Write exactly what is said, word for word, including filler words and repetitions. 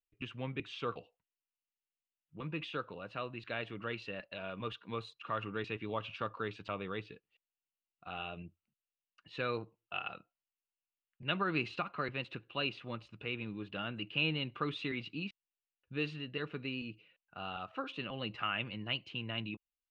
just one big circle. One big circle. That's how these guys would race it. Uh, most most cars would race it. If you watch a truck race, that's how they race it. Um, so uh, a number of these stock car events took place once the paving was done. The K and N Pro Series East visited there for the uh, first and only time in nineteen ninety-one.